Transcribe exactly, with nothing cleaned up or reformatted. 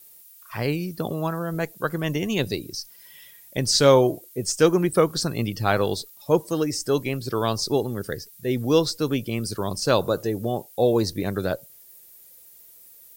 I don't want to re- recommend any of these. And so it's still going to be focused on indie titles. Hopefully still games that are on sale. Well, let me rephrase. They will still be games that are on sale, but they won't always be under that